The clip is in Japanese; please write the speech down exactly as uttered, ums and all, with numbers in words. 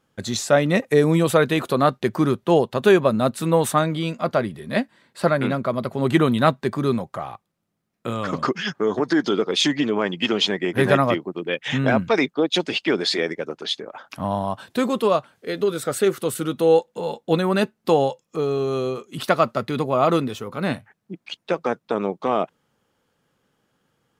実際ね運用されていくとなってくると、例えば夏の参議院あたりでねさらになんかまたこの議論になってくるのか、うん、本当言うとだから衆議院の前に議論しなきゃいけないということで、うん、やっぱりこれちょっと卑怯ですよやり方としては。あということは、えー、どうですか政府とするとおねおねっと行きたかったっていうところはあるんでしょうかね。行きたかったのか